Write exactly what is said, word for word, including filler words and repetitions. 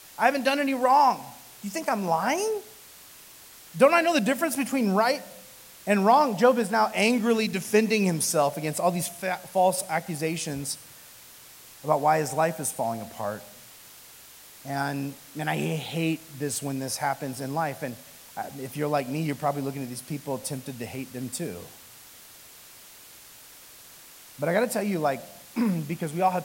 I haven't done any wrong. You think I'm lying? Don't I know the difference between right and wrong? Job is now angrily defending himself against all these fa- false accusations about why his life is falling apart. And, and I hate this when this happens in life. And if you're like me, you're probably looking at these people tempted to hate them too. But I got to tell you, like, because we all have